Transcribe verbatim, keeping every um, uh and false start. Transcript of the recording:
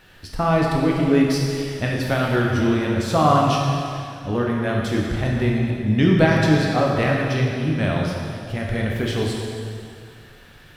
ties to WikiLeaks and its founder Julian Assange, alerting them to pending new batches of damaging emails. Campaign officials